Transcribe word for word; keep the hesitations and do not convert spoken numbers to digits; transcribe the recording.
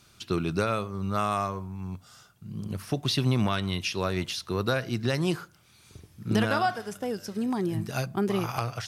что ли, да, на в фокусе внимания человеческого, да, и для них... Дороговато достается внимание, Андрей. А, а,